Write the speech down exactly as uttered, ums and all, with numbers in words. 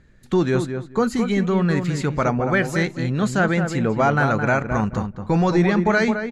estudios, consiguiendo un edificio para moverse y no saben si lo van a lograr pronto. Como dirían por ahí,